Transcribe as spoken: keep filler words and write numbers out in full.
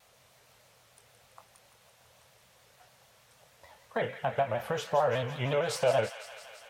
Great, I've got my first bar in. You notice that I've